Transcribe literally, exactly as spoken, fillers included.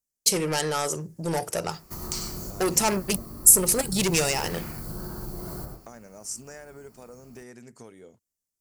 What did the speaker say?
çevirmen lazım bu noktada. O tam bir sınıfına girmiyor yani. Aynen, aslında yani böyle paranın değerini koruyor.